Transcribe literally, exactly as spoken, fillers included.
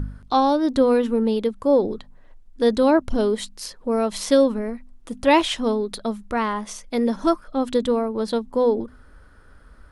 All the doors were made of gold. The doorposts were of silver, the thresholds of brass, and the hook of the door was of gold.